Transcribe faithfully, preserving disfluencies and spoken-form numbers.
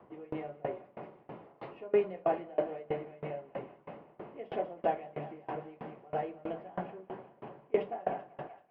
दिवैनीहरूलाई सबै नेपाली दाजुभाइ दिदीबहिनीहरूलाई यस सफलताका निम्ति हार्दिक बधाई भन्न चाहन्छु। यस्ता